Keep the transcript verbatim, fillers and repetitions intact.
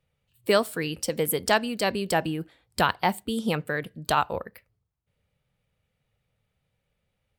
Feel free to visit w w w dot f b hanford dot org.